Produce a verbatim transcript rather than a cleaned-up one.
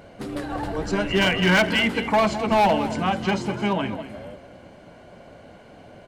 What's that? Yeah, you have to eat the crust and all. It's not just the filling.